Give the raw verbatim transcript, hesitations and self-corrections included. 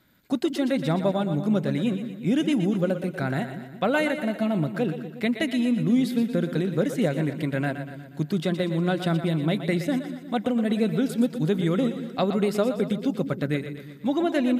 குத்துச்சண்டை ஜாம்பவான் முகமது அலியின் இறுதி ஊர்வலத்தை காண பல்லாயிரக்கணக்கான மக்கள் கென்டக்கியின் லூயிஸ்வில் தெருக்களில் வரிசையாக நிற்கின்றனர். குத்துச்சண்டை முன்னாள் சாம்பியன் மைக் டைசன் மற்றும் நடிகர் வில் ஸ்மித் உதவியோடு அவருடைய சவப்பெட்டி தூக்கப்பட்டது. முகமது அலியின்